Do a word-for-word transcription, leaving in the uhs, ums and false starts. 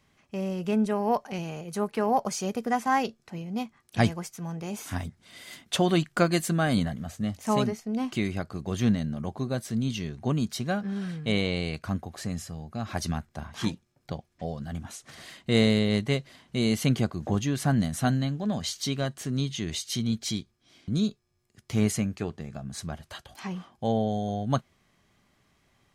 えー、現状を、えー、状況を教えてくださいというね、はいえー、ご質問です、はい、ちょうどいっかげつまえになりますね。そうですね。せんきゅうひゃくごじゅうねんのろくがつにじゅうごにちが、うんえー、韓国戦争が始まった日、はいとなります。えー、で、えー、せんきゅうひゃくごじゅうさんねんさんねんごのしちがつにじゅうしちにちに停戦協定が結ばれたと、はいおまあ、